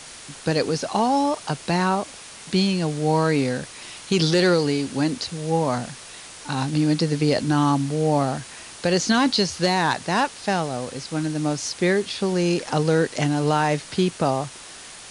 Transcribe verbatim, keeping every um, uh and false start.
but it was all about being a warrior. He literally went to war. Um, he went to the Vietnam War. But it's not just that. That fellow is one of the most spiritually alert and alive people